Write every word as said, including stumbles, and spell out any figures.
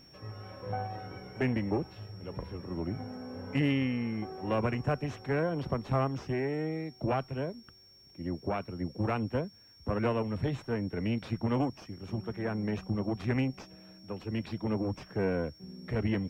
Benvinguts, allò per fer el rodolí. I la veritat és que ens pensàvem ser quatre, qui diu quatre diu quaranta, per allò d'una festa entre amics i coneguts, i resulta que hi ha més coneguts i amics dels amics i coneguts que, que havíem